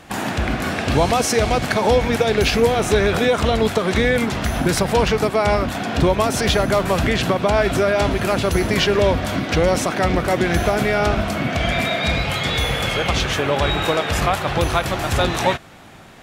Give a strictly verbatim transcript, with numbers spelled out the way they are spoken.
טואמאסי עמד קרוב מדי לשועה, זה הריח לנו תרגיל. בסופו של דבר, טואמאסי שאגב מרגיש בבית, זה היה המגרש הביתי שלו כשהוא היה שחקן מכבי נתניה. זה משהו שלא ראינו כל המשחק, הפועל חיפה מנסה ללחוץ